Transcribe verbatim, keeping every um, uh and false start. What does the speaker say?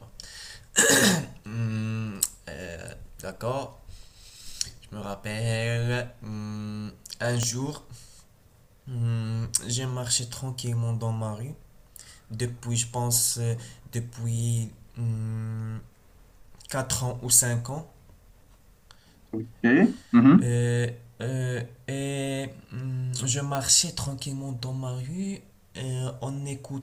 hum, euh, d'accord. Je me rappelle, hum, un jour, hum, j'ai marché tranquillement dans ma rue. Depuis, je pense, euh, depuis hum, quatre ans ou cinq ans. Ok. Mhm. Euh, euh, et hum, je marchais tranquillement dans ma rue euh, en écoutant